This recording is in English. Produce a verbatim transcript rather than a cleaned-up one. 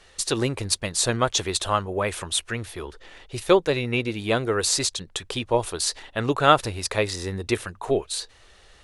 Mister Lincoln spent so much of his time away from Springfield, he felt that he needed a younger assistant to keep office and look after his cases in the different courts.